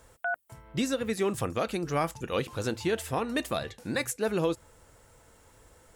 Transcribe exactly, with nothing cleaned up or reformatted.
Diese Revision von Working Draft wird euch präsentiert von Mitwald, Next Level Host.